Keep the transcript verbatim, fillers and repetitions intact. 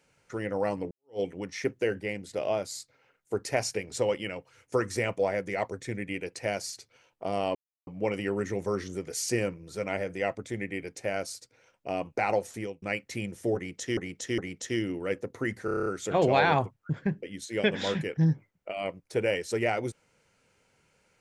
and around the world would ship their games to us for testing. So, you know, for example, I had the opportunity to test um, one of the original versions of The Sims, and I had the opportunity to test um, Battlefield nineteen forty-two, right? The precursor oh, to wow. that you see on the market um, today. So yeah, it was